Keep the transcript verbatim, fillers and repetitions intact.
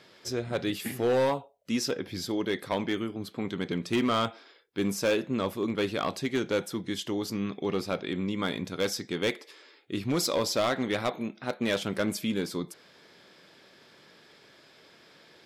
Hatte ich vor dieser Episode kaum Berührungspunkte mit dem Thema, bin selten auf irgendwelche Artikel dazu gestoßen oder es hat eben nie mein Interesse geweckt. Ich muss auch sagen, wir hatten, hatten ja schon ganz viele so